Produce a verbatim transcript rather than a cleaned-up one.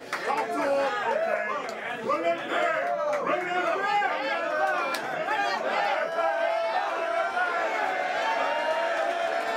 Talk to him. Okay. Bring him there. Bring him there.